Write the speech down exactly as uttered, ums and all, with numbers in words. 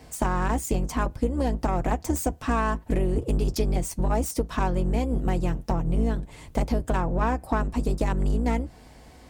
ษาเสียงชาวพื้นเมืองต่อรัฐสภาหรือ Indigenous Voice to Parliament มาอย่างต่อเนื่องแต่เธอกล่าวว่าความพยายามนี้นั้น